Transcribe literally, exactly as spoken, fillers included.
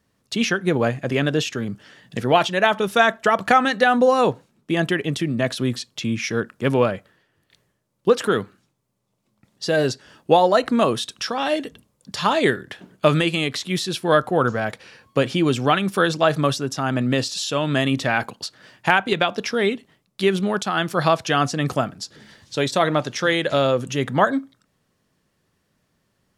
T-shirt giveaway at the end of this stream. And if you're watching it after the fact, drop a comment down below. Be entered into next week's T-shirt giveaway. Blitzcrew says, while like most, tried, tired of making excuses for our quarterback, but he was running for his life most of the time and missed so many tackles. Happy about the trade. Gives more time for Huff, Johnson, and Clemens. So he's talking about the trade of Jacob Martin.